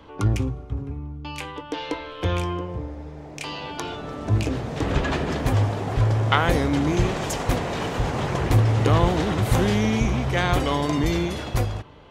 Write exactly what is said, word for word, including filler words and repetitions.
I am meat. Don't freak out on me.